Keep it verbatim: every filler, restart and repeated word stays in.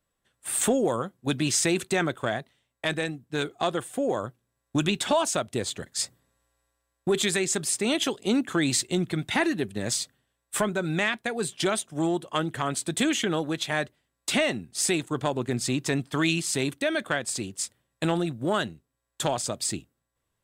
Four would be safe Democrat, and then the other four would be toss-up districts, which is a substantial increase in competitiveness from the map that was just ruled unconstitutional, which had ten safe Republican seats and three safe Democrat seats and only one toss-up seat.